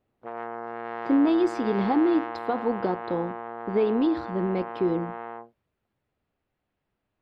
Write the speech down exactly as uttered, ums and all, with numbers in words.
Tenna-yas yelha ma yeṭṭef abugaṭu, daymi yexdem akken.